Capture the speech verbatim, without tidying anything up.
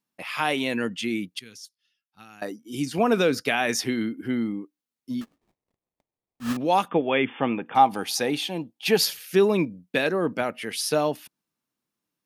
high energy. Just uh, he's one of those guys who who you, you walk away from the conversation just feeling better about yourself.